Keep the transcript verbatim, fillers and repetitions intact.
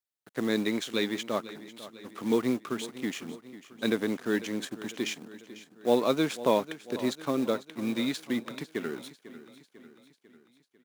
recommending slavish doctrines, of promoting persecution, and of encouraging superstition, while others thought that his conduct in these three particulars